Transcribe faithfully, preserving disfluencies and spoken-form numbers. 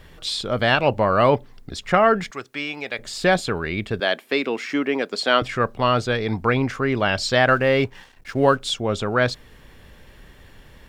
of Attleboro is charged with being an accessory to that fatal shooting at the South Shore Plaza in Braintree last Saturday. Schwartz was arrested